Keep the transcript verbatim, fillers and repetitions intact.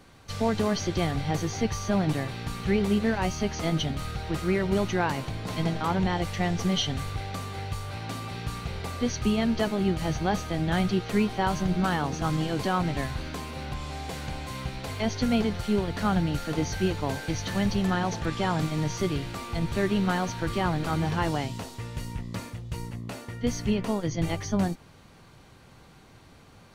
Four-door sedan has a six-cylinder, three liter I six engine, with rear-wheel drive, and an automatic transmission. This B M W has less than ninety-three thousand miles on the odometer. Estimated fuel economy for this vehicle is twenty miles per gallon in the city, and thirty miles per gallon on the highway. This vehicle is in excellent